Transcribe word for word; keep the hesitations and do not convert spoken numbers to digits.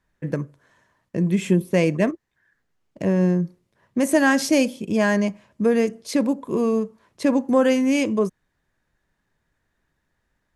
e, düşünseydim. Ee, Mesela şey yani böyle çabuk e, çabuk moralini